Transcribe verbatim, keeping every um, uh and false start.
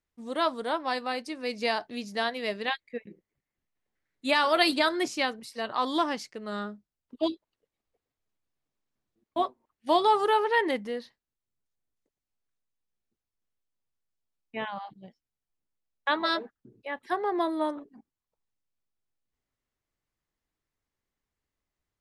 Vura vura vayvaycı ve ca- vicdani ve viran köy. Ya orayı yanlış yazmışlar Allah aşkına. Vol, vo- vola vura vura nedir? Ya abi. Tamam. Ya tamam Allah Allah.